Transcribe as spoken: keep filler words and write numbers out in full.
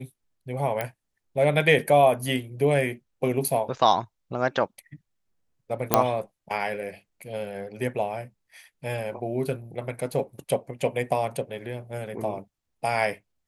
นึกภาพออกไหมแล้วก็ณเดชน์ก็ยิงด้วยปืนลูกซองตัวสองแล้วก็จบแล้วมันก็เหรอตายเลยเออเรียบร้อยเออบู๊จนแล้วมันก็จบจบจบในตอนจบในเรื่องเออในตอนอืมตาย